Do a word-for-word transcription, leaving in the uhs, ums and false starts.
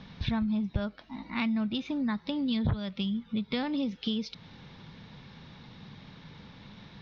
from his book and, noticing nothing newsworthy, returned his gaze